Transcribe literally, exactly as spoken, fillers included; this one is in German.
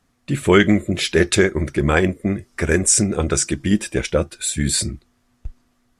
Die folgenden Städte und Gemeinden grenzen an das Gebiet der Stadt Süßen.